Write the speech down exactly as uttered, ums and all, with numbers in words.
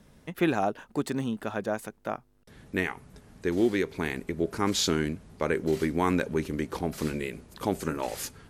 फिलहाल कुछ नहीं कहा जा सकता। Now, there will be a plan. It will come soon, but it will be one that we can be confident in, confident of.